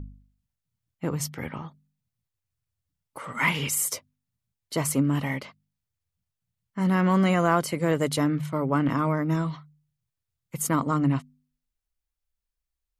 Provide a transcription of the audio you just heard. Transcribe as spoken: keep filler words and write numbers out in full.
It was brutal. Christ, Jesse muttered. And I'm only allowed to go to the gym for one hour now. It's not long enough.